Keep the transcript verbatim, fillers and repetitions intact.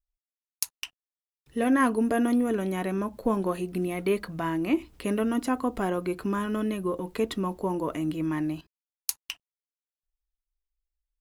Lorna Agumba nonyuolo nyare mokwongo higini adek bang'e, kendo nochako paro gik ma nonego oket mokwongo e ngimane.